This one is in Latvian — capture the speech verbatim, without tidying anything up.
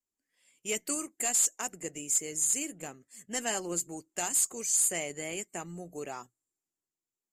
Ja tur kas atgadīsies zirgam, nevēlos būt tas, kurš sēdēja tam mugurā.